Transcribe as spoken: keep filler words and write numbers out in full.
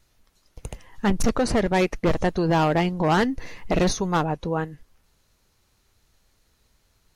Antzeko zerbait gertatu da oraingoan Erresuma Batuan.